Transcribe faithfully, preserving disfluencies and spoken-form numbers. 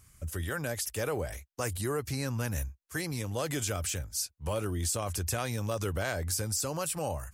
But for your next getaway, like European linen, premium luggage options, buttery soft Italian leather bags, and so much more.